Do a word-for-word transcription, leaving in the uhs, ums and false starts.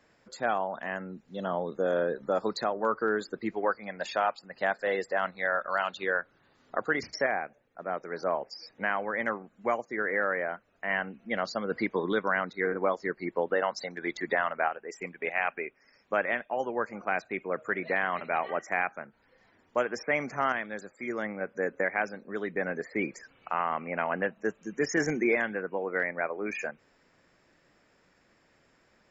hotel, and you know the the hotel workers, the people working in the shops and the cafes down here around here are pretty sad about the results. Now we're in a wealthier area, and you know some of the people who live around here, the wealthier people, they don't seem to be too down about it. They seem to be happy, but and all the working class people are pretty down about what's happened. But at the same time, there's a feeling that, that there hasn't really been a defeat, um, you know, and that, that this isn't the end of the Bolivarian Revolution.